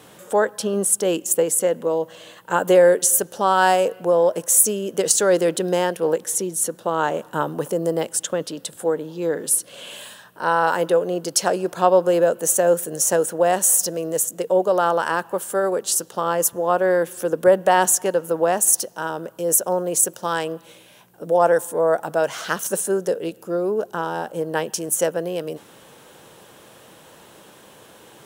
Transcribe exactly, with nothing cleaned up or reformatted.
fourteen states, they said, will uh, their supply will exceed, their, sorry, their demand will exceed supply um, within the next twenty to forty years. Uh, I don't need to tell you probably about the South and the Southwest. I mean, this, the Ogallala Aquifer, which supplies water for the breadbasket of the West, um, is only supplying water for about half the food that it grew uh, in nineteen seventy. I mean,